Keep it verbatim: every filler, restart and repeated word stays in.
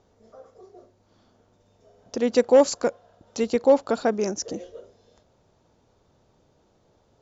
третьяковка хабенский